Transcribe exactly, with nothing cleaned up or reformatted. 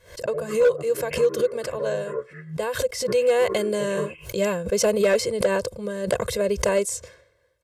Ook al heel, heel vaak heel druk met alle dagelijkse dingen. En uh, ja, we zijn er juist inderdaad om uh, de actualiteit